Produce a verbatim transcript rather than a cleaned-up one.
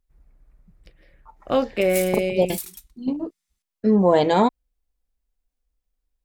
Ok. Ok. Bueno,